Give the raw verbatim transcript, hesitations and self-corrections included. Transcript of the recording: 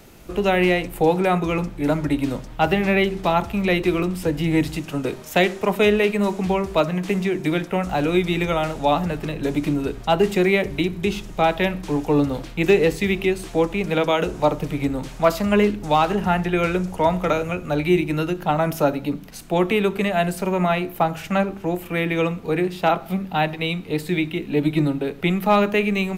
തൊട്ടുതാഴെയായി fog ലാമ്പുകളും ഇടം പിടിക്കുന്നു. അതിനിടയിൽ പാർക്കിംഗ് ലൈറ്റുകളും സജ്ജീകരിച്ചിട്ടുണ്ട്. സൈഡ് പ്രൊഫൈലിലേക്ക് നോക്കുമ്പോൾ പതിനെട്ട് ഇഞ്ച് ഡ്യുവൽ ടോൺ അലോയ് വീലുകളാണ് വാഹനത്തിന് ലഭിക്കുന്നത്. അത് ചെറിയ ഡീപ് ഡിഷ് പാറ്റേൺ ഉൾക്കൊള്ളുന്നു. ഇത് എസ് യു വിക്ക് സ്പോർട്ടി നിലപാട് വർദ്ധിപ്പിക്കുന്നു. വശങ്ങളിൽ വാതിൽ ഹാൻഡിലുകളിലും ക്രോം ഘടകങ്ങൾ നൽകിയിരിക്കുന്നത് കാണാൻ സാധിക്കും. സ്പോർട്ടി ലുക്കിന് അനുസൃതമായി ഫംഗ്ഷണൽ റൂഫ് റെയിലുകളും ഒരു ഷാർക്ക് ഫിൻ ആന്റിനയും എസ് യു വിക്ക് ലഭിക്കുന്നുണ്ട്. പിൻഭാഗത്തേക്ക് നീങ്ങും